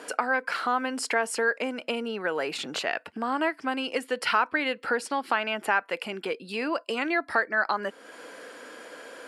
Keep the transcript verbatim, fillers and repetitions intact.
are a common stressor in any relationship. Monarch Money is the top-rated personal finance app that can get you and your partner on the